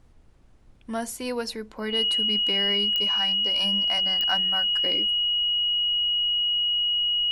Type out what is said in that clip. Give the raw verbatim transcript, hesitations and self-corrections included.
Mussey was reported to be buried behind the inn at an unmarked grave.